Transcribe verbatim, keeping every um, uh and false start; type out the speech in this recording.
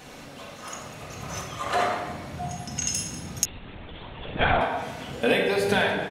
Now, I think this time